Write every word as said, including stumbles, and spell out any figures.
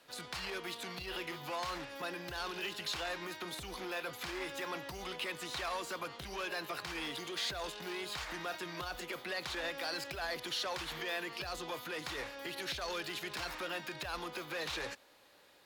Zu dir hab ich Turniere gewonnen. Meinen Namen richtig schreiben ist beim Suchen leider Pflicht. Ja, man Google kennt sich aus, aber du halt einfach nicht. Du durchschaust mich wie Mathematiker Blackjack. Alles gleich, durchschau dich wie eine Glasoberfläche. Ich durchschaue dich wie transparente Darmunterwäsche.